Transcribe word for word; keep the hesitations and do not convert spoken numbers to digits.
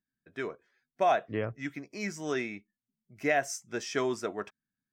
do it. But yeah. you can easily guess the shows that we're